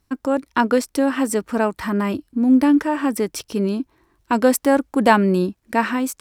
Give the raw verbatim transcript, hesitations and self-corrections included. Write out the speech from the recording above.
कराकट अगस्त्य हाजोफोराव थानाय मुंदांखा हाजो थिखिनि अगस्त्यरकूडामनि गाहाय स्टेशन।